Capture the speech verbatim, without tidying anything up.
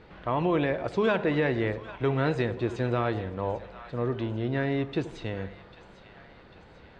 ဒါမှမဟုတ်လည်းအစိုးရတရက်ရဲ့လုပ်ငန်းစဉ်အဖြစ်စဉ်းစားရင်တော့ကျွန်တော်တို့ဒီငြိမ်းချမ်းရေးဖြစ်စဉ်